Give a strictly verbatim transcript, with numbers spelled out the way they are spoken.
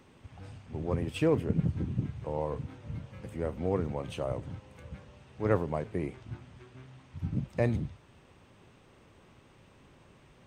with one of your children, or if you have more than one child, whatever it might be. And